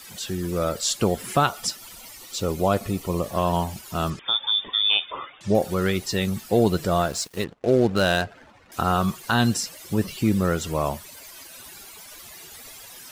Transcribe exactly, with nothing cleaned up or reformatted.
to uh, store fat, so why people are, um, what we're eating, all the diets, it's all there, um, and with humor as well.